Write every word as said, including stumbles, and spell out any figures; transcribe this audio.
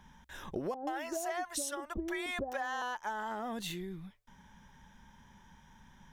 Why is every song to be about you?